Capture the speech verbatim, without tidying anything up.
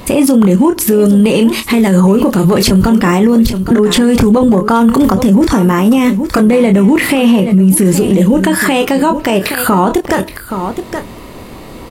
sẽ dùng để hút giường, nệm hay là gối của cả vợ chồng con cái luôn. Đồ chơi thú bông của con cũng có thể hút thoải mái nha. Còn đây là đầu hút khe hẹp, mình sử dụng để hút các khe, các góc kẹt khó tiếp cận.